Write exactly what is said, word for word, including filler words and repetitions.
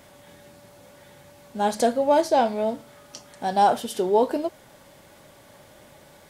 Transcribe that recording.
Now I stuck in my sunroom, and now it's just a walk in the